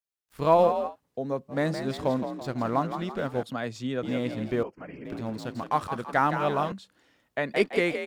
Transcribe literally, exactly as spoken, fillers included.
Vooral omdat mensen dus gewoon zeg maar langs liepen. En volgens mij zie je dat niet eens in beeld. Maar die liepen gewoon zeg maar achter de camera langs. En ik keek